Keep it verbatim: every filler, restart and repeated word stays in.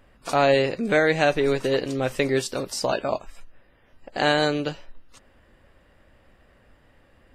I am very happy with it, and my fingers don't slide off. And